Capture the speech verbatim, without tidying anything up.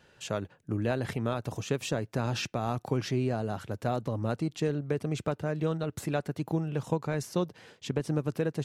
למשל, לולא הלחימה, אתה חושב שהייתה השפעה כלשהי על ההחלטה הדרמטית של בית המשפט העליון על פסילת התיקון לחוק היסוד, שבעצם מבטל את